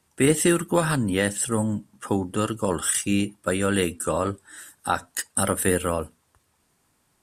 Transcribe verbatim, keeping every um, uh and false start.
Beth yw'r gwahaniaeth rhwng powdr golchi biolegol ac arferol?